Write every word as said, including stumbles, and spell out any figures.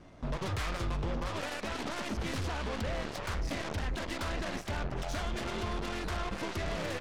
Escorrega mais que sabonete, se aperta demais ela escapa, some no mundo igual um foguete.